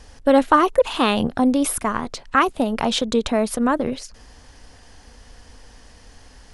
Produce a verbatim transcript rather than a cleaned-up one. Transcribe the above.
But if I could hang on this Scott, I think I should deter some others.